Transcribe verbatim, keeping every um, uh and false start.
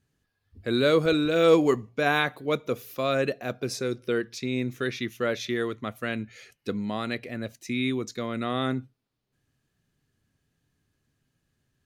Hello, hello. We're back. What the Fud, episode thirteen. Frishy fresh here with my friend Demonic N F T. What's going on?